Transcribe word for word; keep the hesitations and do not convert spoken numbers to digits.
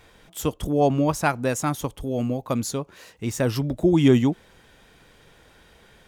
Sur trois mois, ça redescend sur trois mois comme ça. Et ça joue beaucoup au yo-yo.